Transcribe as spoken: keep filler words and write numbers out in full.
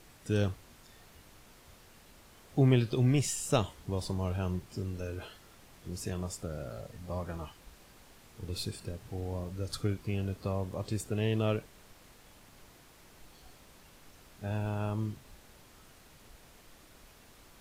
Det omöjligt att missa vad som har hänt under de senaste dagarna. Och då syftar jag på dödsskjutningen utav artisten Einar. Um,